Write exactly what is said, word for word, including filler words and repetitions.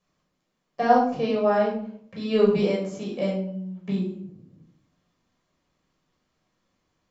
L K Y P U B and C N B